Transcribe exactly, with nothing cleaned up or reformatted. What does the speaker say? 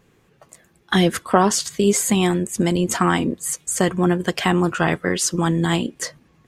"I've crossed these sands many times," said one of the camel-drivers one night.